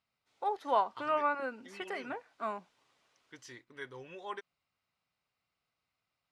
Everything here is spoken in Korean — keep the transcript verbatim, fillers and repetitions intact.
어 좋아. 아, 그러면은 실제 인물? 어. 그치. 근데 너무 어려